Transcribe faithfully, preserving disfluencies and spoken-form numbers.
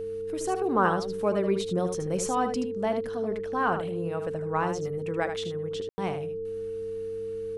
For several miles before they reached Milton, they saw a deep lead-colored cloud hanging over the horizon in the direction in which it lay.